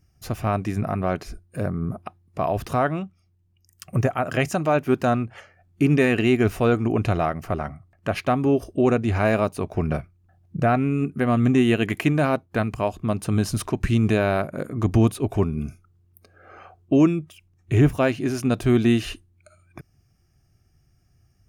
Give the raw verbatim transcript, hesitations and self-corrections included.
Verfahren diesen Anwalt ähm, beauftragen. Und der Rechtsanwalt wird dann in der Regel folgende Unterlagen verlangen. Das Stammbuch oder die Heiratsurkunde. Dann, wenn man minderjährige Kinder hat, dann braucht man zumindest Kopien der äh, Geburtsurkunden. Und hilfreich ist es natürlich,